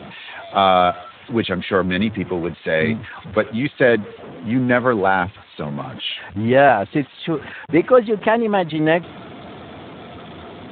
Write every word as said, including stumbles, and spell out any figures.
uh, which I'm sure many people would say. But you said you never laughed so much. Yes, it's true. Because you can imagine next